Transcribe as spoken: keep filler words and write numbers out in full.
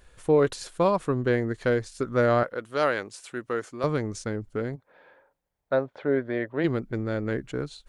For it is far from being the case that they are at variance through both loving the same thing, and through the agreement in their natures,